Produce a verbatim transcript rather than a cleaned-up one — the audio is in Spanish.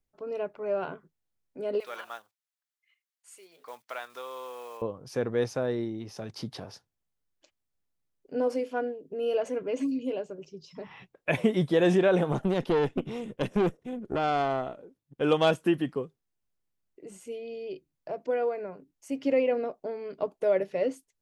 poner a prueba mi alemán. Tu alemán. Sí. Comprando cerveza y salchichas. No soy fan ni de la cerveza ni de la salchicha. ¿Y quieres ir a Alemania, que es, la, es lo más típico? Sí, pero bueno, sí quiero ir a un, un Oktoberfest,